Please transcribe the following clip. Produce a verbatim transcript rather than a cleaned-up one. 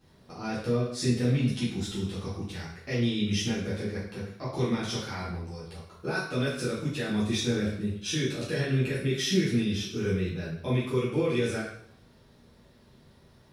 által szinte mind kipusztultak a kutyák. Enyém is megbetegedtek, akkor már csak hárman voltak. Láttam egyszer a kutyámat is nevetni, sőt a tehenünket még sírni is örömében, amikor borjazák...